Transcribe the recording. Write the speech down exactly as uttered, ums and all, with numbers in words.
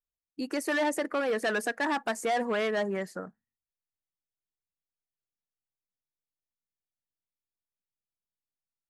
¿Y qué sueles hacer con ellos? O sea, los sacas a pasear, juegas y eso.